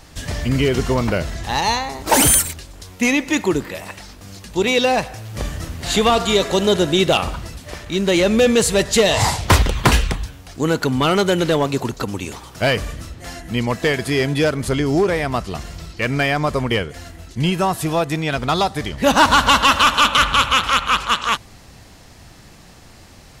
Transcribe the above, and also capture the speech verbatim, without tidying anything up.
இங்க எதுக்கு வந்த? திருப்பி கொடுக்க. புரியல? சிவாஜியை கொன்னது நீதான். இந்த எம்எம்எஸ் வச்ச உனக்கு மரண தண்டனை வாங்கி கொடுக்க முடியும். ஏய், நீ மொட்டை அடிச்சு எம்ஜிஆர்னு சொல்லி ஊரை ஏமாத்தலாம், என்ன ஏமாத்த முடியாது. நீதான் சிவாஜின்னு எனக்கு நல்லா தெரியும்.